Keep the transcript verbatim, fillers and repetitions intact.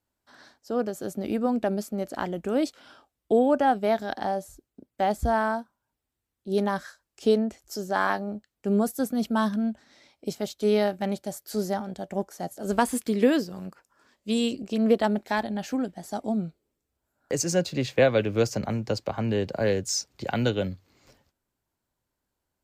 So, das ist eine Übung, da müssen jetzt alle durch. Oder wäre es besser, je nach Kind zu sagen, du musst es nicht machen, ich verstehe, wenn dich das zu sehr unter Druck setzt. Also was ist die Lösung? Wie gehen wir damit gerade in der Schule besser um? Es ist natürlich schwer, weil du wirst dann anders behandelt als die anderen.